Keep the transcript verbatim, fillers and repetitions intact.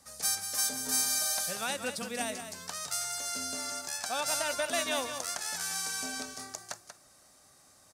El maestro Chumbiray. Vamos a cantar Berleño.